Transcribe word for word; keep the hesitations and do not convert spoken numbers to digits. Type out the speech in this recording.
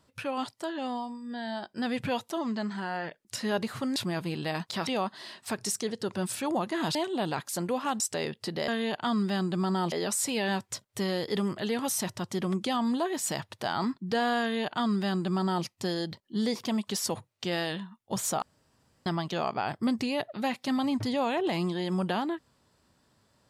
pratar om, när vi pratar om den här traditionen som jag ville kalla, jag faktiskt skrivit upp en fråga här. Eller laxen, då hade det ut till det. Där använder man alltid, jag ser att i de, eller jag har sett att i de gamla recepten, där använder man alltid lika mycket socker och salt när man gravar. Men det verkar man inte göra längre i moderna.